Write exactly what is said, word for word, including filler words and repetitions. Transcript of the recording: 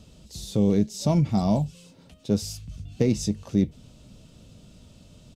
So it somehow just basically